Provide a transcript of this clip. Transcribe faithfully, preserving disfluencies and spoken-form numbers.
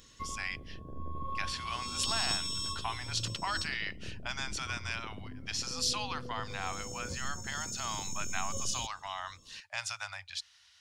say, guess who owns this land? The Communist Party. And then so then the, this is a solar farm now. It was your parents' home, but now it's a solar farm. And so then they just